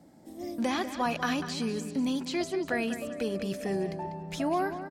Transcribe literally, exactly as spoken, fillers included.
That's why I choose Nature's Embrace baby food. Pure,